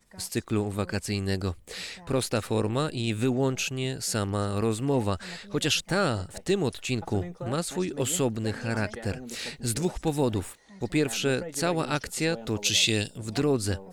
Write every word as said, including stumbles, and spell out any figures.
z cyklu wakacyjnego. Prosta forma i wyłącznie sama rozmowa, chociaż ta w tym odcinku ma swój osobny charakter. Z dwóch powodów. Po pierwsze, cała akcja toczy się w drodze.